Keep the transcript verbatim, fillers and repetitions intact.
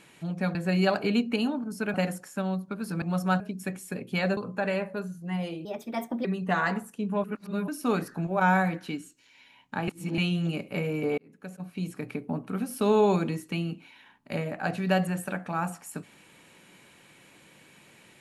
Talvez aí ela- ele tem uma professora de matérias que são os professores, mas algumas matérias fixas que, se- que é das tarefas, né, e atividades complementares que envolvem os professores, como artes, aí tem é, educação física, que é com professores, tem é, atividades extraclasses, que são